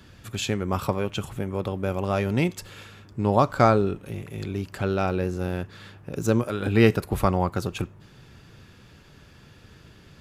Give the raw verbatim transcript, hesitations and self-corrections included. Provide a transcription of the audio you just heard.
מפגשים ומה החוויות שחווים ועוד הרבה, אבל רעיונית, נורא קל להיקלה לאיזה, לי הייתה תקופה נורא כזאת של